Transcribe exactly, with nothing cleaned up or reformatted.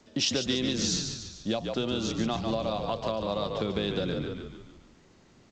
İşlediğimiz, yaptığımız günahlara, hatalara tövbe edelim.